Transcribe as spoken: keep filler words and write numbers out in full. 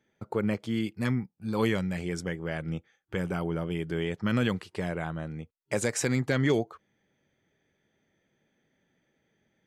akkor neki nem olyan nehéz megverni például a védőjét, mert nagyon ki kell rámenni. Ezek szerintem jók.